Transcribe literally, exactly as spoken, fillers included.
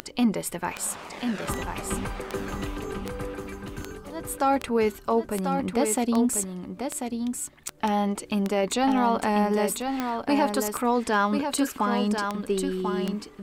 in this device. In this device. Let's start with opening start the with settings. Opening the settings. And in the general, and uh, in list, the general we have to uh, scroll down, we have to, to, find, down the to find